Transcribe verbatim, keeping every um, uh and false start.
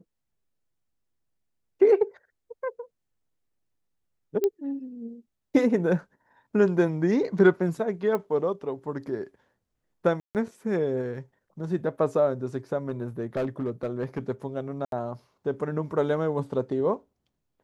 No, lo entendí, pero pensaba que iba por otro, porque también este, no sé si te ha pasado en tus exámenes de cálculo, tal vez que te pongan una, te ponen un problema demostrativo